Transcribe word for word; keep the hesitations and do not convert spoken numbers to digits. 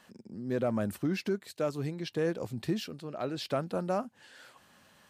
mir da mein Frühstück da so hingestellt auf den Tisch und so und alles stand dann da.